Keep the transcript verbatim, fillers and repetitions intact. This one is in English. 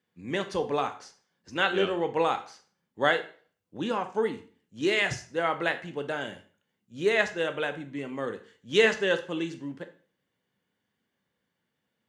mental blocks. It's not literal yeah. blocks, right? We are free. Yes, there are black people dying. Yes, there are black people being murdered. Yes, there's police brutality.